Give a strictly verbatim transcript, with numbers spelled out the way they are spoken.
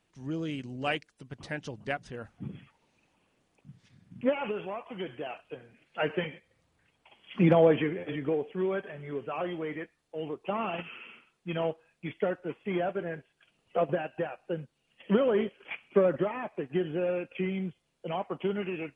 really like the potential depth here. Yeah, there's lots of good depth, and I think, you know, as you as you go through it and you evaluate it over time, you know, you start to see evidence of that depth. And really, for a draft, it gives uh, teams an opportunity to